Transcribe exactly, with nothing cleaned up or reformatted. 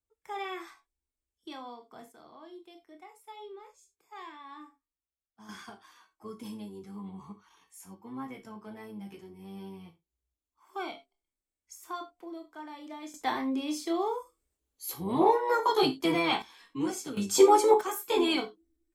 から、ようこそおいでくださいました。あ、ご丁寧にどうも。そこまで遠くないんだけどね。はい。札幌からいらしたんでしょ？そんなこと言ってね、むしろ一文字もかすってねえよ。